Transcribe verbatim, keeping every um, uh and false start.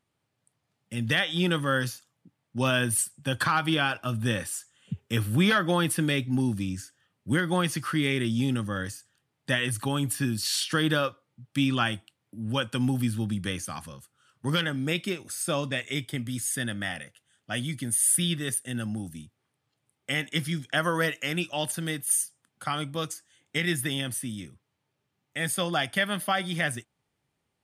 in that universe was the caveat of this. If we are going to make movies, we're going to create a universe that is going to straight up be like what the movies will be based off of. We're going to make it so that it can be cinematic. Like you can see this in a movie. And if you've ever read any Ultimates comic books, it is the M C U. And so like Kevin Feige has an